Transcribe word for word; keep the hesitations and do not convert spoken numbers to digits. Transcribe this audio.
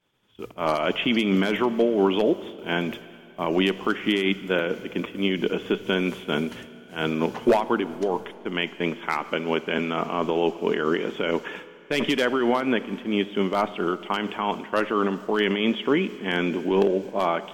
uh, achieving measurable results, and uh, we appreciate the, the continued assistance and and cooperative work to make things happen within uh, the local area. So thank you to everyone that continues to invest their time, talent, and treasure in Emporia Main Street, and we'll uh,